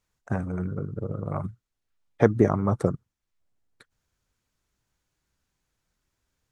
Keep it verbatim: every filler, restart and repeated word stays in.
أه تحبي عامة